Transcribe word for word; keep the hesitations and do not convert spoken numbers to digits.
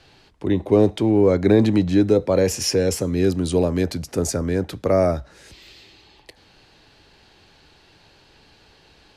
Por enquanto, a grande medida parece ser essa mesmo, isolamento e distanciamento, para